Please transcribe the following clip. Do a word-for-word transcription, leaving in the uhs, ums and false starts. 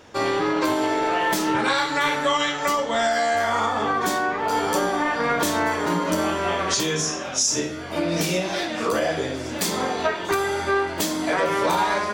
And I'm not going nowhere. Just sitting here grabbing at the flies.